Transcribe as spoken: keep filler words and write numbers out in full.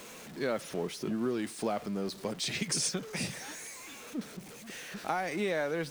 Yeah, I forced it. You're really flapping those butt cheeks. I yeah, there's